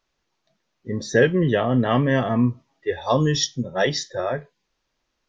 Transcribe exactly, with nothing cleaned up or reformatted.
Im selben Jahr nahm er am geharnischten Reichstag